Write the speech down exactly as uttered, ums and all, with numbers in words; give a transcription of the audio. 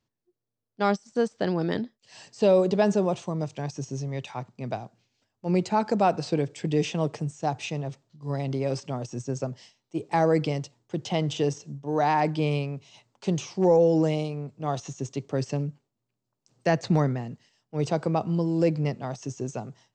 narcissists than women? So it depends on what form of narcissism you're talking about. When we talk about the sort of traditional conception of grandiose narcissism, the arrogant, pretentious, bragging, controlling narcissistic person, that's more men. When we talk about malignant narcissism,